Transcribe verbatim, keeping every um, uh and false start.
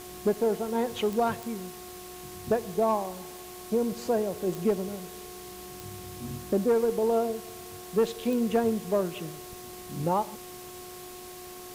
But there's an answer right here that God Himself has given us. And dearly beloved, this King James Version, not